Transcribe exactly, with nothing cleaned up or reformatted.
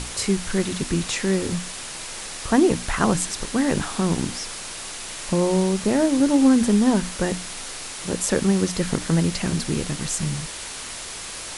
Too pretty to be true. Plenty of palaces, but where are the homes? Oh, there are little ones enough, but well, it certainly was different from any towns we had ever seen.